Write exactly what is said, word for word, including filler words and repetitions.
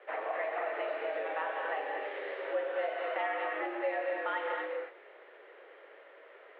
Great conversation about the places was that Darren and Chris there, Mike